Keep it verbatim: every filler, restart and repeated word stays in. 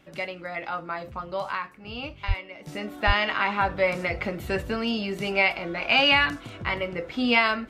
getting rid of my fungal acne, and since then I have been consistently using it in the A M and in the P M,